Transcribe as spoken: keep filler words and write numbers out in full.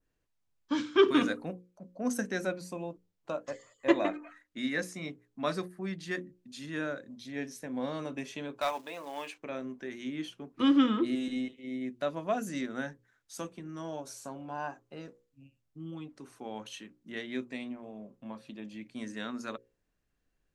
Pois é, com, com com certeza absoluta é, é lá. E assim, mas eu fui dia, dia, dia de semana, deixei meu carro bem longe para não ter risco Uhum. e, e tava vazio, né? Só que, nossa, o mar é muito forte. E aí eu tenho uma filha de quinze anos, ela